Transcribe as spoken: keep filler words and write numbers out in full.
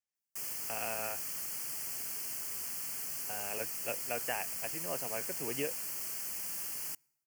อ่าอ่าเราเราเราจ่ายอาทิตย์นึงออกสองวันก็ถือว่าเยอะ